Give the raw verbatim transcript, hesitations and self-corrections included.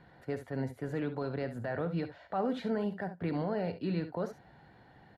ответственности за любой вред здоровью, полученный как прямое или косвенное